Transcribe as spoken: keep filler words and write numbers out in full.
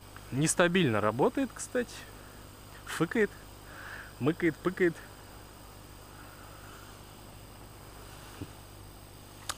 Нестабильно работает, кстати. Фыкает, мыкает, пыкает.